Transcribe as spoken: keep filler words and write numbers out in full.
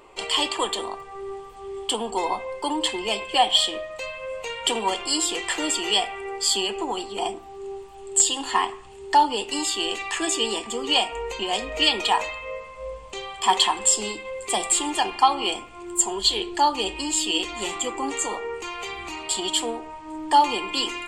开拓者，中国工程院院士，中国医学科学院学部委员，青海高原医学科学研究院原院长。他长期在青藏高原从事高原医学研究工作，提出高原病